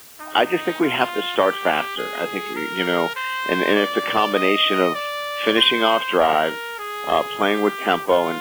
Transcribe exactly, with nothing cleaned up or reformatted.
I just think we have to start faster. I think, you know, and, and it's a combination of finishing off drives, uh, playing with tempo, and